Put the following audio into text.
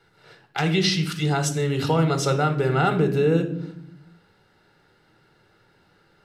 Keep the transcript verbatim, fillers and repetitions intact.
اگه شیفتی هست نمیخوای مثلا به من بده،